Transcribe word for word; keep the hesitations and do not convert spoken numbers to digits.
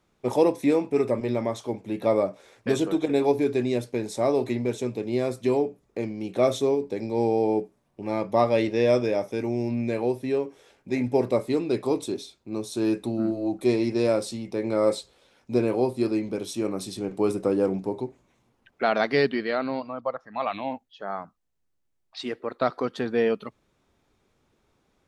Mejor opción, pero también la más complicada. No sé Eso tú qué es. negocio tenías pensado, qué inversión tenías. Yo, en mi caso, tengo una vaga idea de hacer un negocio de importación de coches. No sé Mm. tú qué idea así tengas de negocio, de inversión, así si me puedes detallar un poco. La verdad que tu idea no, no me parece mala, ¿no? O sea, si exportas coches de otros